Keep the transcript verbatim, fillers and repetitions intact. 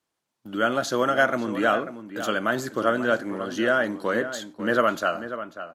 Durant la Segona Guerra Mundial, els alemanys disposaven de la tecnologia en coets més avançada.